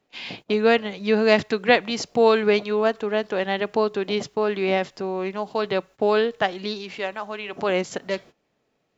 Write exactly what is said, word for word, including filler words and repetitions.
you gonna you have to grab this pole when you want to run to another pole to this pole you have to you know hold the pole tightly if you're not holding the pole and the